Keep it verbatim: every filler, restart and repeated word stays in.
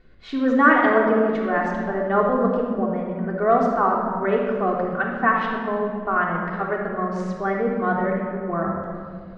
She was not elegantly dressed, but a noble-looking woman, and the girls thought a great cloak and unfashionable bonnet covered the most splendid mother in the world.